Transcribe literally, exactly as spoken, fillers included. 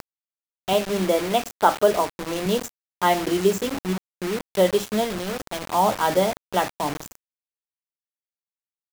And in the next couple of minutes, I am releasing it to traditional news and all other platforms.